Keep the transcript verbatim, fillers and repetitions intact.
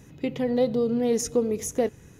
फिर ठंडे दूध में इसको मिक्स कर